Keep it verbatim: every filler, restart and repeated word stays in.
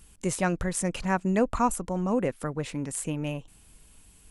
This young person can have no possible motive for wishing to see me.